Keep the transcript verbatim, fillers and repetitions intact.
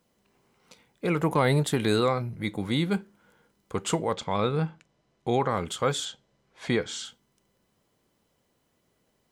Eller du kan ringe til lederen Viggo Vive på toogtredive otteoghalvtreds firs.